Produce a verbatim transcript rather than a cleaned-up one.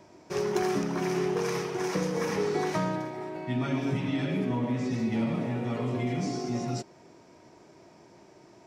In my opinion, Lord is India and God is